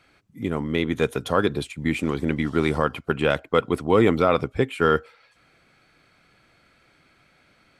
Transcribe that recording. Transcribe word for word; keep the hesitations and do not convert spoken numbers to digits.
you know, maybe that the target distribution was going to be really hard to project. But with Williams out of the picture,